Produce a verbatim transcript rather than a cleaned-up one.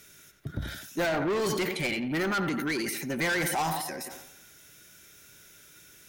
There are rules dictating minimum degrees for the various officers.